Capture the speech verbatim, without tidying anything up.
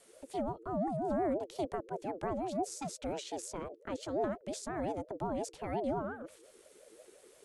If you will only learn to keep up with your brothers and sisters, she said, I shall not be sorry that the boys carried you off.